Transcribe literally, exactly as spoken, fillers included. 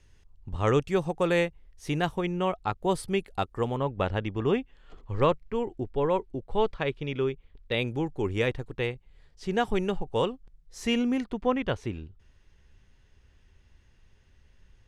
ভাৰতীয়সকলে চীনা সৈন্যৰ আকস্মিক আক্ৰমণক বাধা দিবলৈ হ্ৰদটোৰ ওপৰৰ ওখ ঠাইখিনিলৈ টেংকবোৰ কঢ়িয়াই থাকোঁতে চীনা সৈন্যসকল চিলমিল টোপনিত আছিল।